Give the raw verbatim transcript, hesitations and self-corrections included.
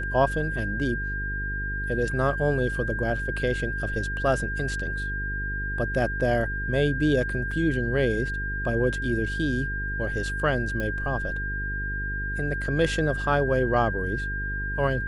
often and deep, it is not only for the gratification of his pleasant instincts, but that there may be a confusion raised by which either he or his friends may profit. In the commission of highway robberies, or in